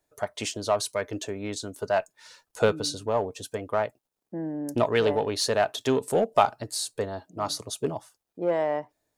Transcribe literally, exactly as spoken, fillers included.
practitioners I've spoken to use them for that purpose mm. as well, which has been great. Mm, Not really yeah. what we set out to do it for, but it's been a nice little spin-off. Yeah,